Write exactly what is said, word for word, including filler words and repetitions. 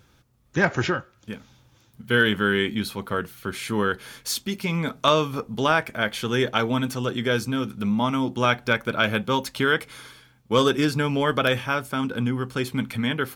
Yeah, for sure. Yeah. Very, very useful card for sure. Speaking of black, actually, I wanted to let you guys know that the mono black deck that I had built, Kirik, well, it is no more, but I have found a new replacement commander